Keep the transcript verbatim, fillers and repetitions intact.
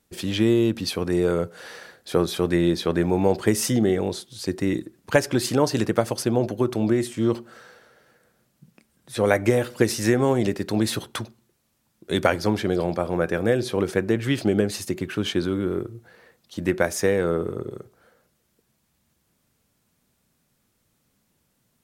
figé, puis sur des, euh, sur, sur, des, sur des moments précis, mais on, c'était presque le silence, il n'était pas forcément pour eux tombé sur, sur la guerre précisément, il était tombé sur tout. Et par exemple, chez mes grands-parents maternels, sur le fait d'être juif, mais même si c'était quelque chose chez eux euh, qui dépassait... Euh,